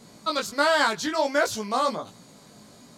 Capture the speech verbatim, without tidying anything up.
Mama's mad. You don't mess with Mama.